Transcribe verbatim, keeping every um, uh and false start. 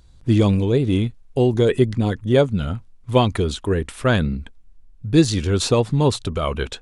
The young lady, Olga Ignatyevna, Vanka's great friend, busied herself most about it.